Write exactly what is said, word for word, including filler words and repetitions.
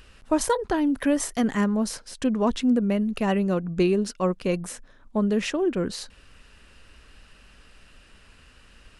For some time, Chris and Amos stood watching the men carrying out bales or kegs on their shoulders.